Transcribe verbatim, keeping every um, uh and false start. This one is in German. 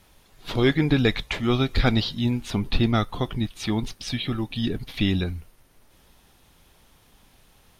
Folgende Lektüre kann ich Ihnen zum Thema Kognitionspsychologie empfehlen.